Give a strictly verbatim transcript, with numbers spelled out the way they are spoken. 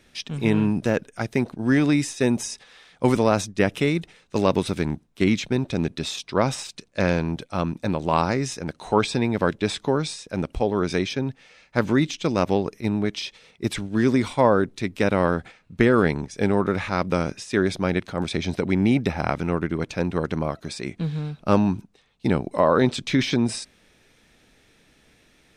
Mm-hmm. In that, I think really since over the last decade, the levels of engagement and the distrust and um, and the lies and the coarsening of our discourse and the polarization have reached a level in which it's really hard to get our bearings in order to have the serious-minded conversations that we need to have in order to attend to our democracy. Mm-hmm. Um, you know, our institutions